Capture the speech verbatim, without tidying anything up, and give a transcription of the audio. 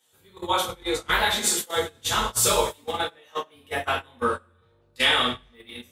people who watch my videos aren't actually subscribed to the channel. So if you want to help me get that number down, maybe